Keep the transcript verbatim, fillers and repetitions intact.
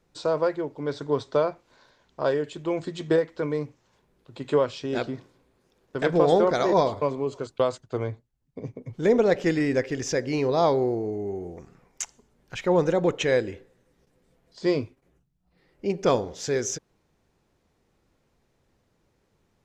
começar, vai que eu começo a gostar. Aí eu te dou um feedback também do que, que eu achei É, aqui. Também é faço até bom, uma cara. playlist com Ó, as músicas clássicas também. lembra daquele, daquele ceguinho lá, o... Acho que é o Andrea Bocelli. Sim, Então, você